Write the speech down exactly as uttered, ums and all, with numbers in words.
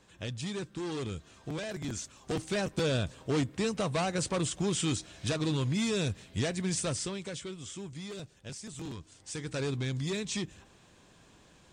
é diretor. O ERGS oferta oitenta vagas para os cursos de agronomia e administração em Cachoeiro do Sul via SISU. Secretaria do Meio Ambiente